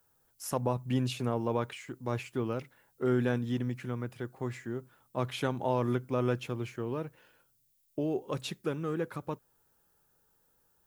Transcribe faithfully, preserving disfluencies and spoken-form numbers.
Sabah bin şınavla bak başlıyorlar. Öğlen yirmi kilometre koşuyor. Akşam ağırlıklarla çalışıyorlar. O açıklarını öyle kapat